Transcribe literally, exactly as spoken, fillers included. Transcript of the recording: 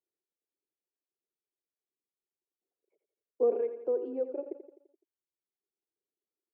Correcto, y yo creo que